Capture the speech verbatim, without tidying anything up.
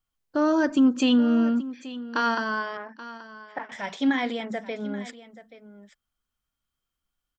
ก็จริงๆอ่าสาขาที่มายเรียนจะเป็น